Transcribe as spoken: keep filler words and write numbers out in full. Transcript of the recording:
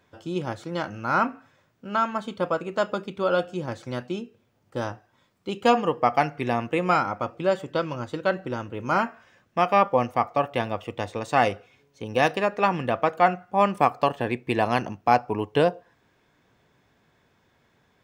bagi hasilnya enam. enam masih dapat kita bagi dua lagi, hasilnya tiga. tiga merupakan bilangan prima. Apabila sudah menghasilkan bilangan prima, maka pohon faktor dianggap sudah selesai. Sehingga kita telah mendapatkan pohon faktor dari bilangan empat puluh delapan.